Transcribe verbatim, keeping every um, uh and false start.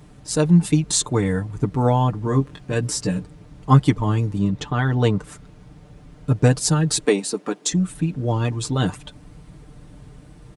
seven feet square with a broad roped bedstead occupying the entire length. A bedside space of but two feet wide was left.